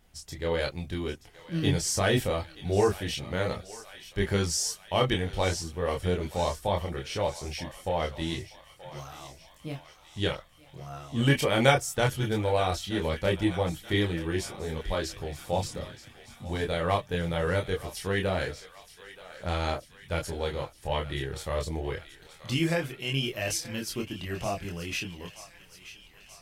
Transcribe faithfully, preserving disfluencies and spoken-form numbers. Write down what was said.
to go out and do it mm. in a safer, more efficient manner. Because I've been in places where I've heard them fire five hundred shots and shoot five deer. Wow. Yeah. Yeah. Wow. Literally, and that's that's within the last year. Like, they did one fairly recently in a place called Foster, where they were up there and they were out there for three days. Uh, that's all they got, five deer, as far as I'm aware. Do you have any estimates what the deer population looks like?